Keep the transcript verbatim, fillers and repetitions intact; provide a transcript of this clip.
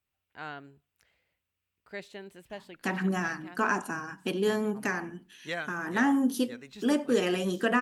um, Christians, especially การ Christian ทำงานก็ podcasts. อาจจะเป็นเรื่องการ Yeah, อ่า yeah, นั่งคิด yeah. They just เลื่อย look เปื่อย like อะไรอย่างนี้ก็ได้